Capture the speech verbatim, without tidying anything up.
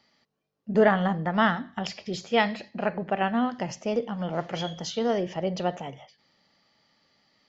Durant l'endemà, els cristians recuperaren el castell amb la representació de diferents batalles.